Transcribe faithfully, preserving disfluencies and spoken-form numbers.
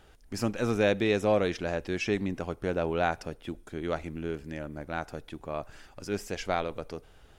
Viszont ez az é bé, ez arra is lehetőség, mint ahogy például láthatjuk Joachim Löwnél, meg láthatjuk a, az összes válogatott